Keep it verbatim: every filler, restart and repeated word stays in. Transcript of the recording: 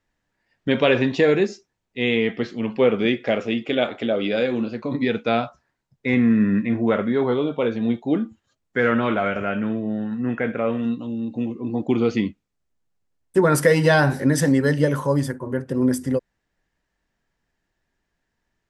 Me parecen chéveres, eh, pues uno poder dedicarse y que la, que la vida de uno se convierta en, en jugar videojuegos me parece muy cool, pero no, la verdad, no, nunca he entrado a un, a un con- un concurso así. Sí, bueno, es que ahí ya, en ese nivel, ya el hobby se convierte en un estilo.